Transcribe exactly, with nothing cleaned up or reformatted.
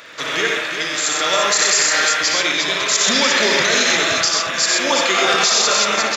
Сколько он проигрывает, сколько его пришло.